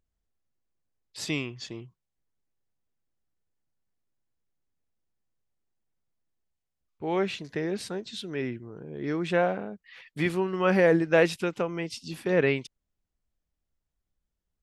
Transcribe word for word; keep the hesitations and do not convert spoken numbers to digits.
Sim, sim. Poxa, interessante isso mesmo. Eu já vivo numa realidade totalmente diferente.